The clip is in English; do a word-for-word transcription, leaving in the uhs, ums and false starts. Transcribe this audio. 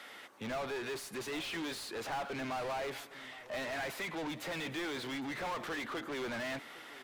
You know, this this issue is, has happened in my life, and, and I think what we tend to do is we, we come up pretty quickly with an answer.